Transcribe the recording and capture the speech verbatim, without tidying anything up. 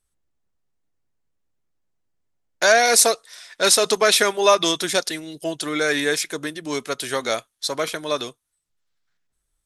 É só, é só tu baixar o emulador, tu já tem um controle aí, aí fica bem de boa pra tu jogar. Só baixar o emulador.